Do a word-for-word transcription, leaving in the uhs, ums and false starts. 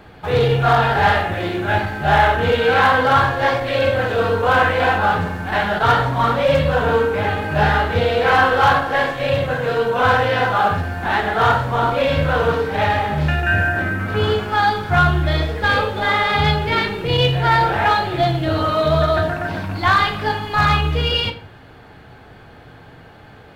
Viva everyman, there be a lot less people to worry about, and a lot more people who can. There be a lot less people to worry about, and a lot more people who can. People from the Southland and people from the North, like a mighty